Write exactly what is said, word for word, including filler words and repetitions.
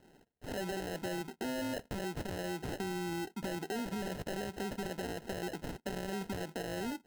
and then I bend in and turn to bend into my sternum, into my diaphragm, expand my bend,